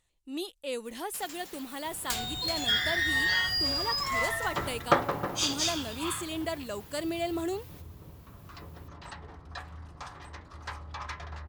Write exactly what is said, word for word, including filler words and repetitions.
मी एवढं सगळं तुम्हाला सांगितल्यानंतरही तुम्हाला खरंच वाटतंय का तुम्हाला नवीन सिलिंडर लवकर मिळेल म्हणून?